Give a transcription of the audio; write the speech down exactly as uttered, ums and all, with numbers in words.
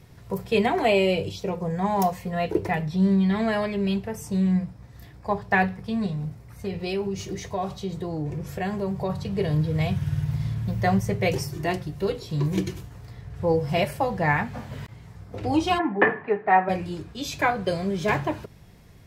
Porque não é estrogonofe, não é picadinho, não é um alimento assim, cortado pequenininho. Você vê os, os cortes do, do frango, é um corte grande, né? Então, você pega isso daqui todinho, vou refogar. O jambu que eu tava ali escaldando já tá